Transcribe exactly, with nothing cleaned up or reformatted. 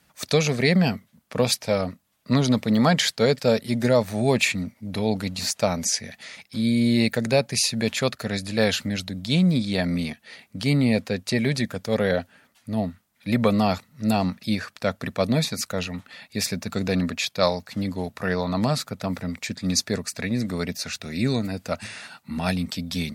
В то же время просто нужно понимать, что это игра в очень долгой дистанции. И когда ты себя четко разделяешь между гениями, гении — это те люди, которые, ну, либо на, нам их так преподносят, скажем, если ты когда-нибудь читал книгу про Илона Маска, там прям чуть ли не с первых страниц говорится, что Илон — это маленький гений.